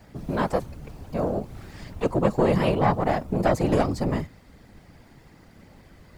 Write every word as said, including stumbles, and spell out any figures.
น่าจะเดี๋ยวเดี๋ยวกูไปคุยให้รอบก็ได้มึงจะเอาสีเหลืองใช่ไหม